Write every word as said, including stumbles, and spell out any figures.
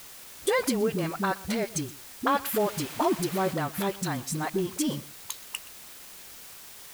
twenty wey dem add thirty, add forty, come divide am five times na eighteen.